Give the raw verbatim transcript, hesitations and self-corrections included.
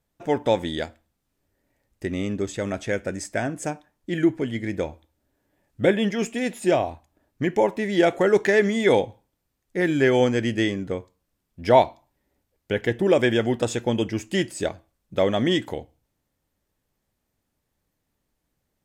portò via. Tenendosi a una certa distanza, il lupo gli gridò: «Bell'ingiustizia! Mi porti via quello che è mio!» E il leone, ridendo: «Già, perché tu l'avevi avuta secondo giustizia, da un amico».